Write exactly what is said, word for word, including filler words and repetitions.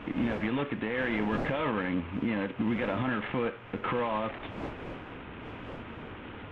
You know, if you look at the area we're covering, you know, we got a hundred foot across.